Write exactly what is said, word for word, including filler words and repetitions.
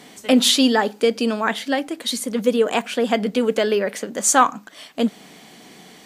And she liked it. Do you know why she liked it? Because she said the video actually had to do with the lyrics of the song. And